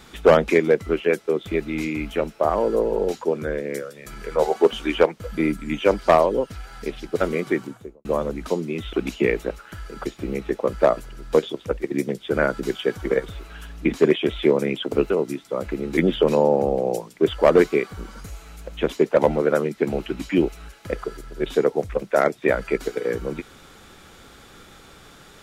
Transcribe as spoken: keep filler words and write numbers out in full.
visto anche il progetto sia di Giampaolo con eh, il nuovo corso di, Gian, di, di Giampaolo e sicuramente il secondo anno di commisso di Chiesa in questi mesi e quant'altro, che poi sono stati ridimensionati per certi versi, viste le cessioni, soprattutto ho visto anche gli impegni, sono due squadre che ci aspettavamo veramente molto di più, ecco, che potessero confrontarsi anche per non dire